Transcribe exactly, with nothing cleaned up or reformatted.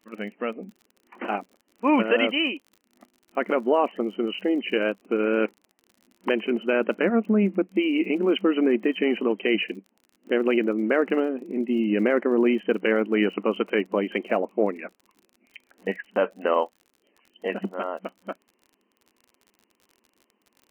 Everything's present. Ah. Ooh, uh, City D! Talking of Blossoms in the stream chat, uh, mentions that apparently with the English version they did change the location. Apparently in the American in the American release it apparently is supposed to take place in California. Except no. It's not.